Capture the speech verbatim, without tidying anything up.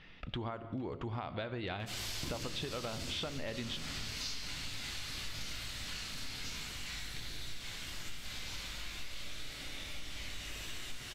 Du har et ur, du har, hvad ved jeg, der fortæller dig, sådan er din...